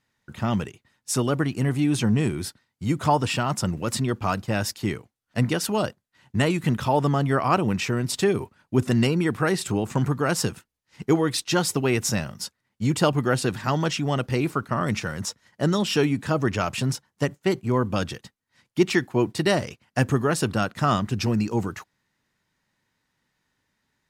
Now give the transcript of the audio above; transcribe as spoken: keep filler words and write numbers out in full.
comedy, celebrity interviews, or news, you call the shots on what's in your podcast queue. And guess what? Now you can call them on your auto insurance too, with the Name Your Price tool from Progressive. It works just the way it sounds. You tell Progressive how much you want to pay for car insurance, and they'll show you coverage options that fit your budget. Get your quote today at progressive dot com to join the over